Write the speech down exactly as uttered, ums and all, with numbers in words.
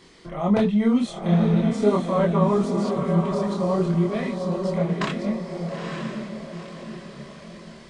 Ahmed used, and instead of five dollars, it's fifty-six dollars on eBay, so it's kind of easy.